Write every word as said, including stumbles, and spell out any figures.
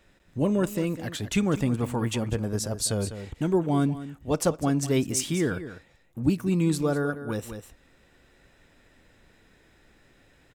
One more thing, actually two more things before we jump into this episode. Number one, What's Up Wednesday is here. Weekly newsletter with